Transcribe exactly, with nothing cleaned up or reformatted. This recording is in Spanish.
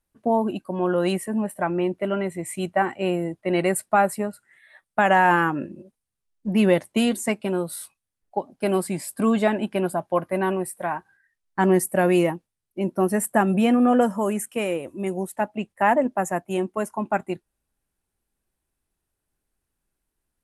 y como lo dices, nuestra mente lo necesita, eh, tener espacios para mm, divertirse, que nos, co- que nos instruyan y que nos aporten a nuestra, a nuestra vida. Entonces, también uno de los hobbies que me gusta aplicar, el pasatiempo, es compartir